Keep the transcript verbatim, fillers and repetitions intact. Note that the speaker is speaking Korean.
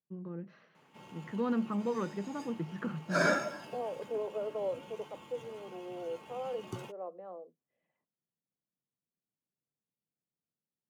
거를 네 그거는 방법을 어떻게 찾아볼 수 있을 것 같은데요. 어 저도 그래서 저도 갑작스러워 차라리 믿으라면